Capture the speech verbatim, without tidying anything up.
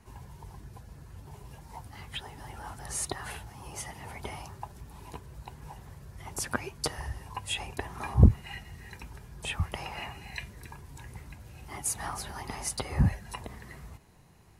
I actually really love this stuff. I use it every day. It's great to shape and mold short hair. And it smells really nice too. It